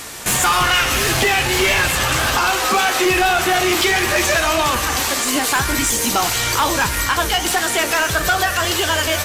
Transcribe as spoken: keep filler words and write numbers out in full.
Seorang dan yes, apa tidak dari Gen Pixel Allah. Tersisa satu di sisi bawah. Aura, akankah bisa nge-save karakter Zelda kali ini dengan